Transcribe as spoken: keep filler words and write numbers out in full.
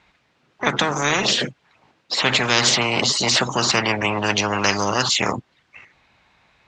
Eu talvez, se eu tivesse, se isso fosse advindo de um negócio,